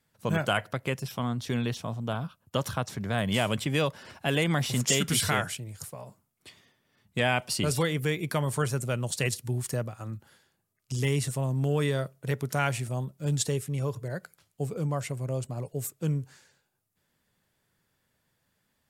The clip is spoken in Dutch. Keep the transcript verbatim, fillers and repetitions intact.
Van ja. het taakpakket is van een journalist van vandaag. Dat gaat verdwijnen. Ja, want je wil alleen maar synthetische... Super schaars in ieder geval. Ja, precies. Dat ik, ik kan me voorstellen dat we nog steeds de behoefte hebben aan het lezen van een mooie reportage van een Stephanie Hoogberg of een Marcel van Roosmalen of een